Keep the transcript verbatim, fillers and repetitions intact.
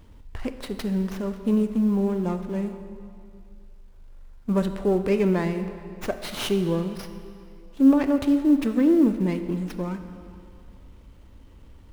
picture to himself anything more lovely. But a poor beggar maid, such as she was, he might not even dream of making his wife.